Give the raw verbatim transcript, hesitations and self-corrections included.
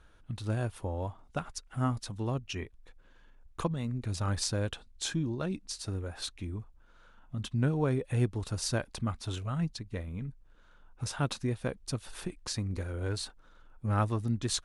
and therefore that art of logic, coming, as I said, too late to the rescue, and no way able to set matters right again, has had the effect of fixing errors rather than discovering